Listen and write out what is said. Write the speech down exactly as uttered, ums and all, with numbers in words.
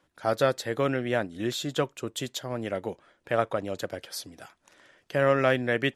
가자 재건을 위한 일시적 조치 차원이라고 백악관이 어제 밝혔습니다. 캐롤라인 레빗